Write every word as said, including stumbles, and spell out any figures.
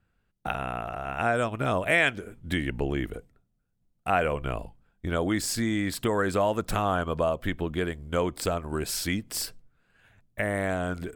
Uh, I don't know. And do you believe it? I don't know. You know, we see stories all the time about people getting notes on receipts, and